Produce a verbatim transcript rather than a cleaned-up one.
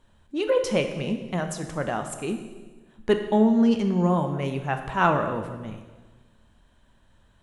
"You may take me," answered Twardowski, "but only in Rome may you have power over me."